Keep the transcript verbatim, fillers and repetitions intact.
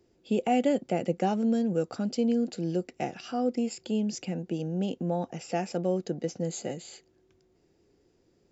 He added that the government will continue to look at how these schemes can be made more accessible to businesses.